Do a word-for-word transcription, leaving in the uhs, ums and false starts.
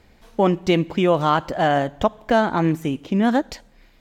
und dem Priorat äh, Topka am See Kinneret.